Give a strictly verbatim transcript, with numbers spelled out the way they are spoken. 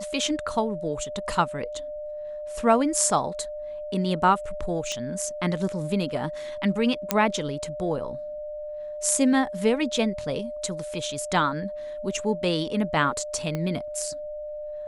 sufficient cold water to cover it. Throw in salt in the above proportions and a little vinegar and bring it gradually to boil. Simmer very gently till the fish is done, which will be in about ten minutes.